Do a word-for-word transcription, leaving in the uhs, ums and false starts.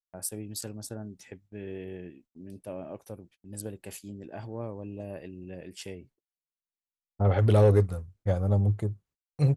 على سبيل المثال مثلا بتحب آه، انت اكتر بالنسبة للكافيين القهوة ولا ال- الشاي؟ انا بحب القهوه جدا، يعني انا ممكن